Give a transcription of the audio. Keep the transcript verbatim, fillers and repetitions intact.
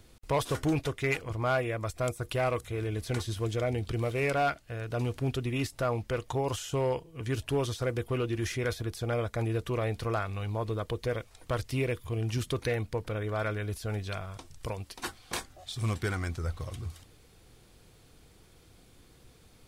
Posto appunto che ormai è abbastanza chiaro che le elezioni si svolgeranno in primavera, eh, dal mio punto di vista un percorso virtuoso sarebbe quello di riuscire a selezionare la candidatura entro l'anno, in modo da poter partire con il giusto tempo per arrivare alle elezioni già pronti. Sono pienamente d'accordo.